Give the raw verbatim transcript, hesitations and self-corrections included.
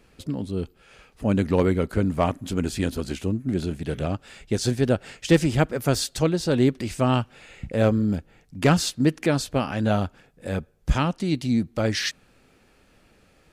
Unsere Freunde Gläubiger können warten, zumindest vierundzwanzig Stunden. Wir sind wieder da. Jetzt sind wir da. Steffi, ich habe etwas Tolles erlebt. Ich war ähm, Gast, Mitgast bei einer äh, Party, die bei